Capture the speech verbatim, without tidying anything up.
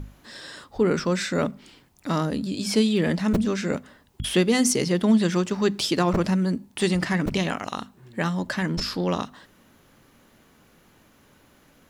或者说是呃一一些艺人，他们就是随便写一些东西的时候，就会提到说他们最近看什么电影了，然后看什么书了。